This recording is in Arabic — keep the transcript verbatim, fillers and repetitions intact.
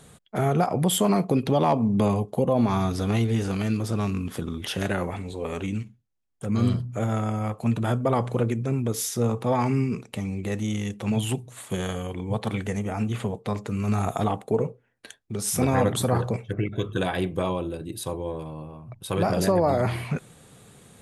آه لا، بص انا كنت بلعب كرة مع زمايلي زمان مثلا في الشارع واحنا صغيرين. تمام. امم. آه كنت بحب العب كرة جدا، بس آه طبعا كان جالي تمزق في الوتر الجانبي عندي، فبطلت ان انا العب كرة. بس ده انا شكلك بصراحة كنت كنت شكلك كنت لعيب بقى، ولا دي إصابة إصابة لا، ملاعب سواء. دي؟